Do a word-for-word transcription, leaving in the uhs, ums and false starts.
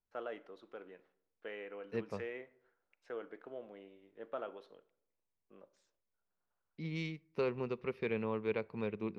saladito súper bien, pero el Epa. dulce se vuelve como muy empalagoso. No. Y todo el mundo prefiere no volver a comer dulce.